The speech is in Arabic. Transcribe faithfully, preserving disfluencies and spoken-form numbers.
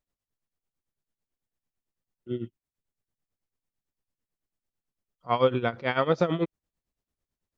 إمم. هاقول لك، يعني مثلًا مم